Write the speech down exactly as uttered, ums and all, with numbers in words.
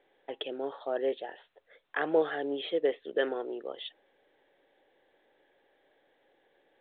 درک ما خارج است، اما همیشه به سود ما می باشد.